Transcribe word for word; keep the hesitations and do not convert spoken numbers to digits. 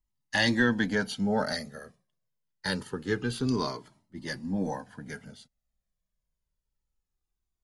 Anger begets more anger, and forgiveness and love beget more forgiveness.